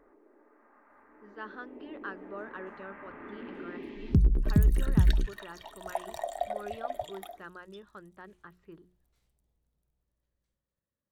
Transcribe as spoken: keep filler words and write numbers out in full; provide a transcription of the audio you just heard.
জাহাংগীৰ আকবৰ আৰু তেওঁৰ পত্নী এগৰাকী ভাৰতীয় ৰাজপুত ৰাজকুমাৰী মৰিয়ম উজ জামানীৰ সন্তান আছিল।